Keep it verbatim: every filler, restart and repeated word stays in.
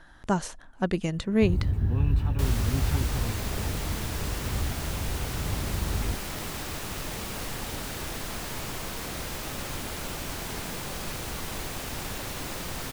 Thus, I begin to read.